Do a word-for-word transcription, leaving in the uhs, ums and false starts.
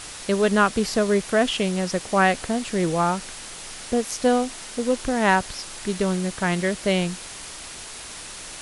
It would not be so refreshing as a quiet country walk, but still it would perhaps be doing the kinder thing.